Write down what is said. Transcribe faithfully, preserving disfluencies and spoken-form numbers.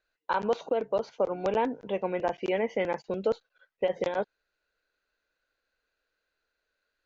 Ambos cuerpos formulan recomendaciones en asuntos relacionados con la salud.